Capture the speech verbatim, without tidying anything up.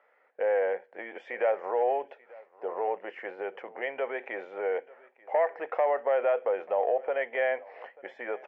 Uh, you see that road, the road which is uh, to Grindavik is uh, partly covered by that, but is now open again. You see the